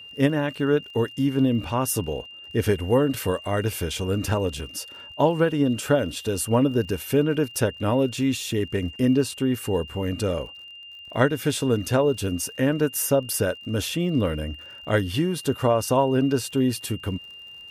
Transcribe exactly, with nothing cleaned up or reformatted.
inaccurate, or even impossible if it weren't for artificial intelligence, already entrenched as one of the definitive technologies shaping Industry four point oh. Artificial intelligence and its subset, machine learning, are used across all industries to com-